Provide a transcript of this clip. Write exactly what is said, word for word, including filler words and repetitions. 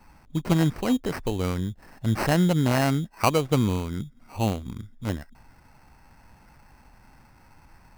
We can inflate this balloon and send the man out of the moon home in it.